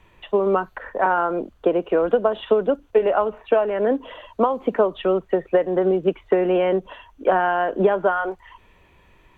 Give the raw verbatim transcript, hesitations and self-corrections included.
Başvurmak um, gerekiyordu. Başvurduk. Böyle Avustralya'nın multicultural seslerinde müzik söyleyen, uh, yazan